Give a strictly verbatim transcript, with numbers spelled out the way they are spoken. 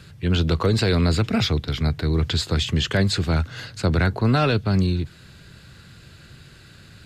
Wiem, że do końca i ona zapraszał też na tę uroczystość mieszkańców, a zabrakło, no ale pani